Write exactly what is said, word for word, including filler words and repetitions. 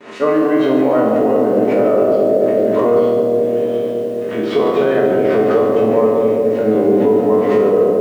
The only reason why I'm doing it is because you saute and you cook up too much and it will look much better.